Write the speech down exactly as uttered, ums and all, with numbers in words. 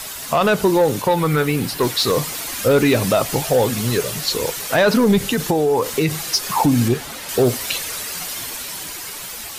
Han är på gång, kommer med vinst också. Örjan där på Hagmyren. Så nej, jag tror mycket på ett sju och